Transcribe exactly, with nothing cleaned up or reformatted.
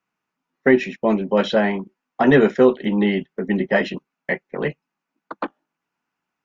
Fritz responded by saying, I never felt in need of vindication, actually.